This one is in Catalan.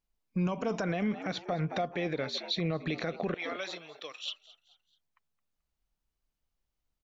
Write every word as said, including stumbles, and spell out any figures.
No pretenem espentar pedres, sinó aplicar corrioles i motors.